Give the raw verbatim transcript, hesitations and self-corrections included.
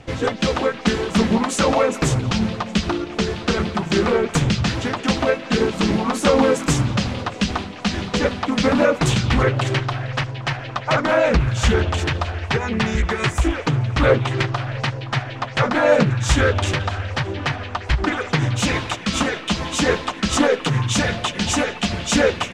Shake your wet dance, Urusa West. Check to the right. Shake your wet dance, Urusa West. Check to the left, quick. Again, shake. Then niggas, quick. Again, shake. Shake, shake, shake, shake, shake, shake, shake.